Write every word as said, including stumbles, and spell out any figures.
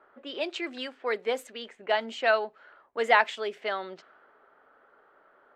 The interview for this week's gun show was actually filmed